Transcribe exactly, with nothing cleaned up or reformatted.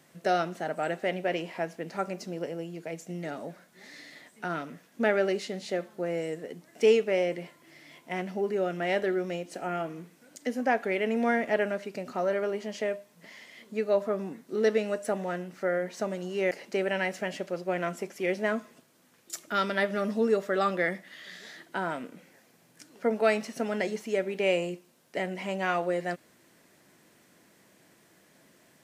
the I'm sad about. If anybody has been talking to me lately, you guys know um, my relationship with David and Julio and my other roommates um, isn't that great anymore. I don't know if you can call it a relationship. You go from living with someone for so many years. David and I's friendship was going on six years now. Um, and I've known Julio for longer. Um, from going to someone that you see every day and hang out with. And